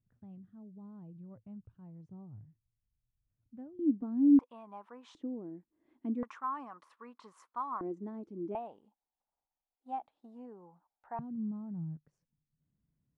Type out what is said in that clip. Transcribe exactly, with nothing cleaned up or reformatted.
claim how wide your empires are. Though you bind in every shore, and your triumphs reach as far as night and day, yet you, proud monarchs,